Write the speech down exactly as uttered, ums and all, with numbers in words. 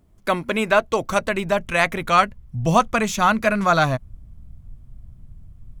Company ਦਾ ਧੋਖਾਧੜੀ ਦਾ track record ਬਹੁਤ ਪਰੇਸ਼ਾਨ ਕਰਨ ਵਾਲਾ ਹੈ।